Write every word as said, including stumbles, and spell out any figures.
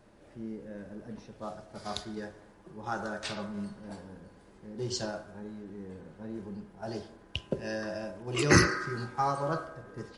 في الأنشطة الثقافية، وهذا كرم ليس غريب عليه. واليوم في محاضرة التذكير